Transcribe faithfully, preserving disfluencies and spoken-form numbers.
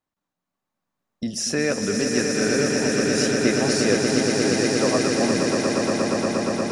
Il sert de médiateur entre les cités hanséatiques et l'électorat de Brandebourg.